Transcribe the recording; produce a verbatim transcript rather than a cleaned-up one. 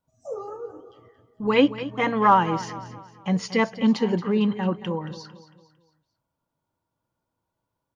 Wake and rise and step into the green outdoors.